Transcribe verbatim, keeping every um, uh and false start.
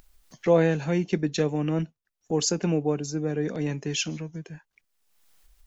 راه‌حل‌هایی که به جوانان فرصت مبارزه برای آیندهشان را بده